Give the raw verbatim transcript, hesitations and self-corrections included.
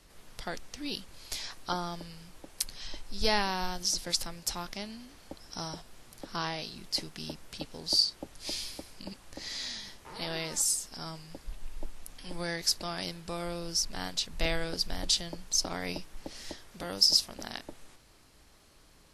part three. Um, yeah, this is the first time I'm talking. Uh, hi, YouTube peoples. Anyways, um, we're exploring Burroughs Mansion. Barrows Mansion. Sorry, Burroughs is from that